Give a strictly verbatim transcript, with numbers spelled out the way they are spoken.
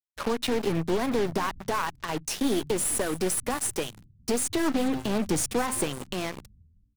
tortured in Blender dot dot it is so disgusting, disturbing and distressing and